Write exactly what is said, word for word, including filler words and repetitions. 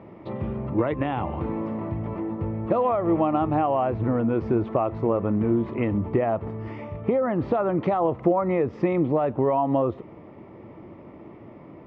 right now. Hello everyone, I'm Hal Eisner and this is Fox eleven News in Depth. Here in Southern California, it seems like we're almost